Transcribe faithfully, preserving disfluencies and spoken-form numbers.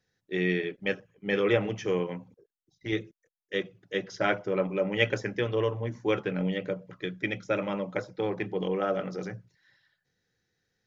eh, me, me dolía mucho. Sí, e- exacto, la, la muñeca sentía un dolor muy fuerte en la muñeca porque tiene que estar la mano casi todo el tiempo doblada, ¿no es así?